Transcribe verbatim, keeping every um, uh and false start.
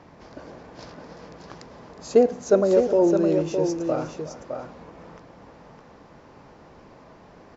Сердце мое полное вещества.